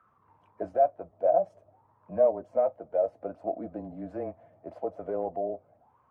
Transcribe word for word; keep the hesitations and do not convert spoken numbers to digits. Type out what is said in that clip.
Is that the best? No, it's not the best, but it's what we've been using. It's what's available